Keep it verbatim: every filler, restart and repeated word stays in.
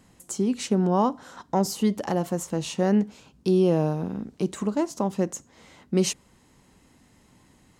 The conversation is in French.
chez moi, ensuite à la fast fashion et, euh, et tout le reste en fait. Mais je...